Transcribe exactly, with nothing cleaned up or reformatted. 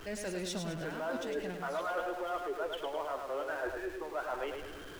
در صدای شما دارم. متشکرم. سلام عرض می‌کنم خدمت شما همکاران عزیزتون و همه